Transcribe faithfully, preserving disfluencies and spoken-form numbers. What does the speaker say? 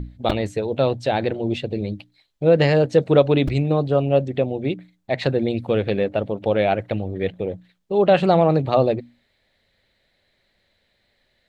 বানাইছে ওটা হচ্ছে আগের মুভির সাথে লিঙ্ক। এভাবে দেখা যাচ্ছে পুরাপুরি ভিন্ন জনরার দুইটা মুভি একসাথে লিঙ্ক করে ফেলে, তারপর পরে আরেকটা মুভি বের করে। তো ওটা আসলে আমার অনেক ভালো লাগে।